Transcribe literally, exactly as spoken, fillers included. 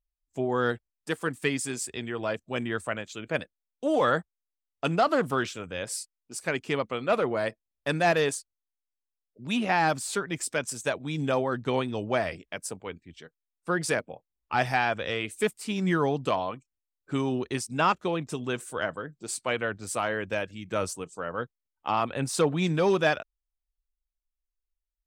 for different phases in your life when you're financially independent. Or another version of this, this kind of came up in another way, and that is we have certain expenses that we know are going away at some point in the future. For example, I have a fifteen-year-old dog who is not going to live forever, despite our desire that he does live forever. Um, and so we know that